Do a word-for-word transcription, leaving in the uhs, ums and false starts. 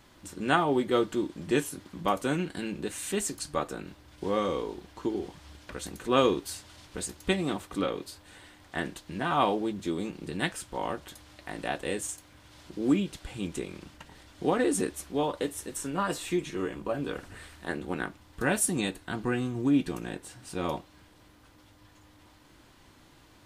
So now we go to this button and the physics button. Whoa, cool. Pressing clothes, pressing pinning off clothes. And now we're doing the next part, and that is weed painting. What is it? Well, it's it's a nice feature in Blender, and when I'm pressing it, I'm bringing wheat on it. So